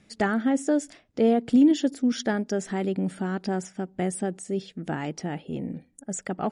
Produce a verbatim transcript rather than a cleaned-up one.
Da heißt es, der klinische Zustand des Heiligen Vaters verbessert sich weiterhin. Es gab auch